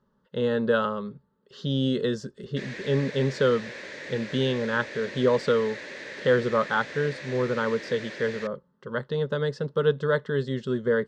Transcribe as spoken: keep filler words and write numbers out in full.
And um, he is he in in so in being an actor, he also cares about actors more than I would say he cares about directing, if that makes sense. But a director is usually very